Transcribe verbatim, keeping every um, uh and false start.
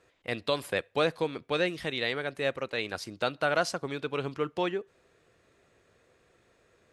Entonces, puedes, comer, puedes ingerir la misma cantidad de proteínas sin tanta grasa comiéndote, por ejemplo, el pollo.